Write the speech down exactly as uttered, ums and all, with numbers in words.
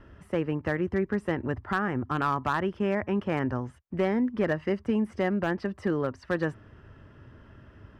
saving thirty-three percent with Prime on all body care and candles. Then get a fifteen stem bunch of tulips for just